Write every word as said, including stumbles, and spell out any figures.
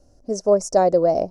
His voice died away.